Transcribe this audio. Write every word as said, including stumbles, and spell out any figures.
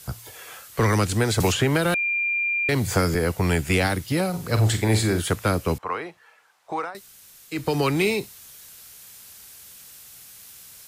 προγραμματισμένες από σήμερα. Πέμπτη θα έχουν διάρκεια, έχουν ξεκινήσει στις επτά το πρωί. Κουράγιο, υπομονή.